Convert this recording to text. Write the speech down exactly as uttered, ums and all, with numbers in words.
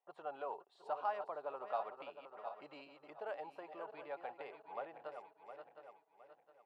లో సహాయపడగలరు కాబట్టి ఇది ఇతర ఎన్సైక్లోపీడియా కంటే మరింత